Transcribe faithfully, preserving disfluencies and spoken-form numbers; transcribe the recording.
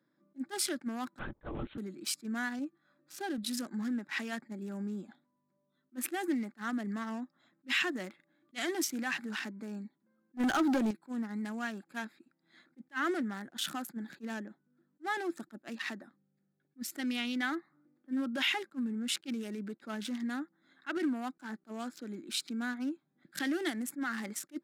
انتشرت مواقع التواصل الاجتماعي وصارت جزء مهم بحياتنا اليومية، بس لازم نتعامل معه بحذر لأنه سلاح ذو حدين، من الأفضل يكون عنا وعي كافي بالتعامل مع الأشخاص من خلاله، ما نوثق بأي حدا. مستمعينا، نوضح لكم المشكلة اللي بتواجهنا عبر مواقع التواصل الاجتماعي. خلونا نسمع هالسكت